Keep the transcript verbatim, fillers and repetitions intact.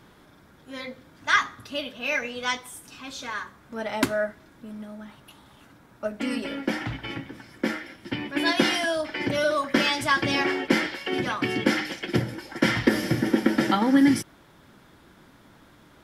You're not Katy Perry, that's Kesha. Whatever. You know what I mean. Or do you? For some of you new fans out there, you don't. All women...